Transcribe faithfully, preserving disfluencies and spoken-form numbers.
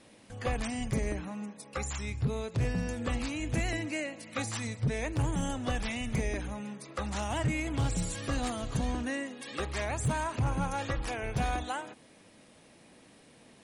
करेंगे हम किसी को दिल नहीं देंगे, किसी पे ना मरेंगे हम तुम्हारी मस्त आंखों ने ये कैसा हाल कर डाला।